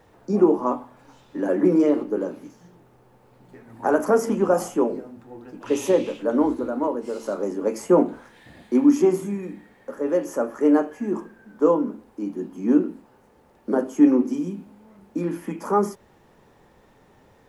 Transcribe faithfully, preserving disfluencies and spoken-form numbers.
il aura la lumière de la vie. À la transfiguration qui précède l'annonce de la mort et de sa résurrection, et où Jésus révèle sa vraie nature d'homme et de Dieu, Matthieu nous dit, il fut transfiguré.